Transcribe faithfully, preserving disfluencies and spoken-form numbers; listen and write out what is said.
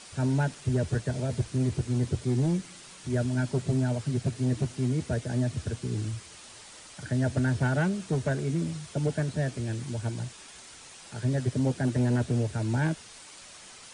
Tamat dia berdakwah begini, begini, begini, dia mengaku punya wahyu begini, begini, bacaannya seperti ini. Akhirnya penasaran, Tufail ini temukan saya dengan Muhammad. Akhirnya ditemukan dengan Nabi Muhammad.